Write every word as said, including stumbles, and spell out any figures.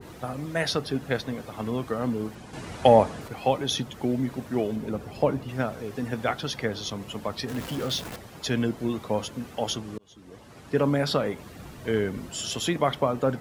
Der er masser af tilpasninger, der har noget at gøre med at beholde sit gode mikrobiom, eller beholde de her, den her værktøjskasse, som, som bakterierne giver os til at nedbryde kosten, osv. osv. Det er der masser af. Så set i bakspejlet, der er det